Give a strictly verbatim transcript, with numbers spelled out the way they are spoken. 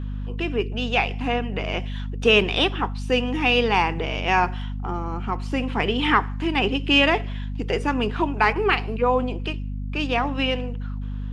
cái việc đi dạy thêm để chèn ép học sinh hay là để uh, học sinh phải đi học thế này thế kia đấy, thì tại sao mình không đánh mạnh vô những cái cái giáo viên